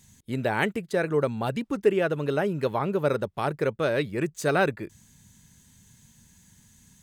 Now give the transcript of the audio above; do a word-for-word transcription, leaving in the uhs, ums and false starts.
இந்த ஆன்ட்டிக் சேர்களோட மதிப்பு தெரியாதவங்கலாம் இங்க வாங்க வர்றத பார்க்கறப்ப எரிச்சலா இருக்கு.